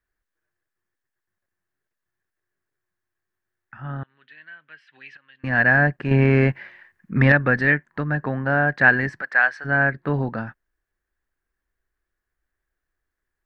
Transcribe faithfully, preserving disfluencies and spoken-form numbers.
हाँ, मुझे ना बस वही समझ नहीं आ रहा कि मेरा बजट तो मैं कहूँगा चालीस पचास हज़ार तो होगा।